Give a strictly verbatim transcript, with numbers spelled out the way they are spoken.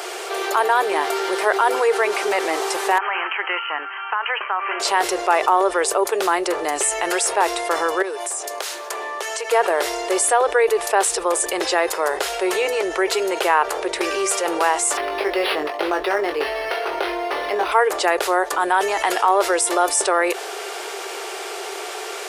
Ananya, with her unwavering commitment to family and tradition, found herself enchanted by Oliver's open-mindedness and respect for her roots. Together, they celebrated festivals in Jaipur, their union bridging the gap between East and West, tradition and modernity. In the heart of Jaipur, Ananya and Oliver's love story